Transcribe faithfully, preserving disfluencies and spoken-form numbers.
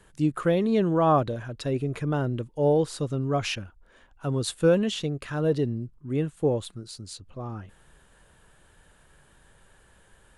The Ukrainian Rada had taken command of all southern Russia and was furnishing Kaledin reinforcements and supply.